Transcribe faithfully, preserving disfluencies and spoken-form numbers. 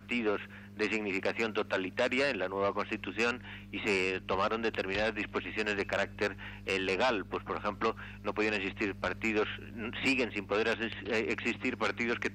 partidos de significación totalitaria en la nueva Constitución y se tomaron determinadas disposiciones de carácter eh, legal. Pues, por ejemplo, no podían existir partidos, siguen sin poder existir partidos que